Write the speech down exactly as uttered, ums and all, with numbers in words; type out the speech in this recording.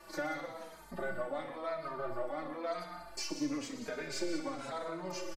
renovarla, no renovarla, subir los intereses, bajarlos.